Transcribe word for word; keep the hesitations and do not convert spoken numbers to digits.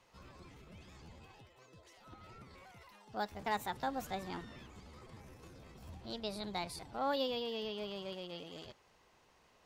Вот как раз автобус возьмем. И бежим дальше. Ой-ой-ой-ой-ой-ой-ой-ой-ой-ой-ой.